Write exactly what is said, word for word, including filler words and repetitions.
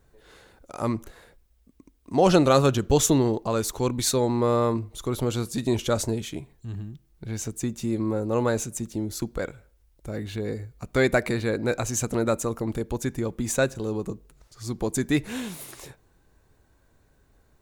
A môžem nazvať, že posunul, ale skôr by som, skôr som, že sa cítim šťastnejší. Mm-hmm. Že sa cítim, normálne sa cítim super. Takže, a to je také, že ne, asi sa to nedá celkom tie pocity opísať, lebo to, to sú pocity.